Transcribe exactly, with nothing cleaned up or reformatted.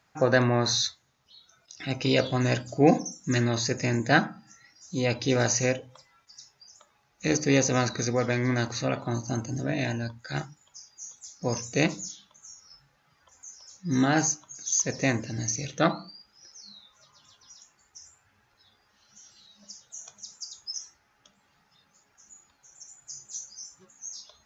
podemos aquí a poner Q menos setenta y aquí va a ser, esto ya sabemos que se vuelve en una sola constante, ¿no ve? A la K por T más setenta, ¿no es cierto?